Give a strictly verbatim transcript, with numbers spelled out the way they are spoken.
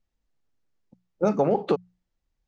なんかもっと